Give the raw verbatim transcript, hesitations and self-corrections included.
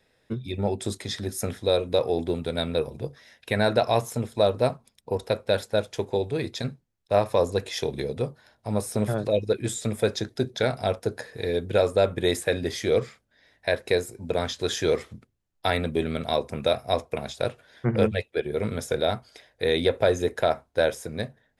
yirmi otuz kişilik sınıflarda olduğum dönemler oldu. Genelde alt sınıflarda ortak dersler çok olduğu için daha fazla kişi oluyordu. Ama Evet. sınıflarda üst sınıfa çıktıkça artık e, biraz daha bireyselleşiyor. Herkes branşlaşıyor. Aynı bölümün altında alt branşlar. Hı hı. Örnek veriyorum mesela e, yapay zeka dersini.